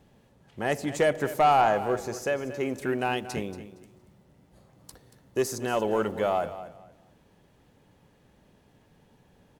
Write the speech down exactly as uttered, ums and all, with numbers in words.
Matthew chapter five, verses seventeen through nineteen. This is now the Word of God.